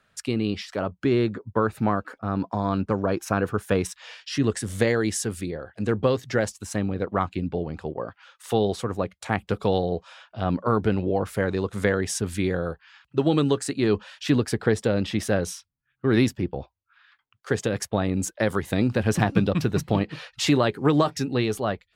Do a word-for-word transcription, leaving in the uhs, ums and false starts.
skinny. She's got a big birthmark um, on the right side of her face. She looks very severe. And they're both dressed the same way that Rocky and Bullwinkle were. Full sort of like tactical um, urban warfare. They look very severe. The woman looks at you. She looks at Krista and she says, "Who are these people?" Krista explains everything that has happened up to this point. She like reluctantly is like,